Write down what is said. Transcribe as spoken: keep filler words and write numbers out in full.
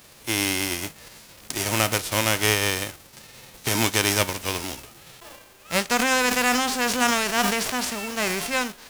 y, y es una persona que, que es muy querida por todo el mundo. El torneo de veteranos es la novedad de esta segunda edición.